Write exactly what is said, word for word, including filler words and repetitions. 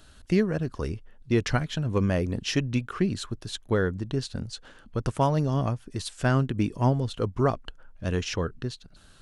Theoretically, the attraction of a magnet should decrease with the square of the distance, but the falling off is found to be almost abrupt at a short distance.